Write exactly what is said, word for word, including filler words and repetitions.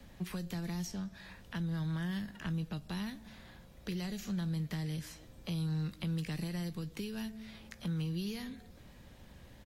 Un fuerte abrazo a mi mamá, a mi papá, pilares fundamentales en, en mi carrera deportiva, en mi vida.